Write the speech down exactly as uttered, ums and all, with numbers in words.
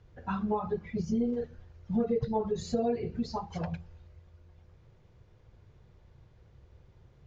armoire de cuisine, revêtement de sol et plus encore.